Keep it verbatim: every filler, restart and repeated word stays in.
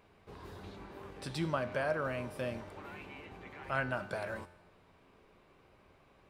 to do my batarang thing. Or not batarang.